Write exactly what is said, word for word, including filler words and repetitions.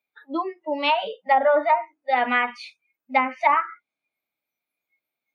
d'un pomell de roses de maig, de sa